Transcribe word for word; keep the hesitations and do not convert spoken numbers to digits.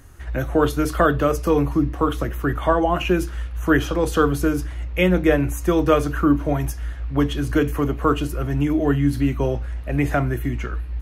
And of course, this card does still include perks like free car washes, free shuttle services, and again, still does accrue points, which is good for the purchase of a new or used vehicle anytime in the future.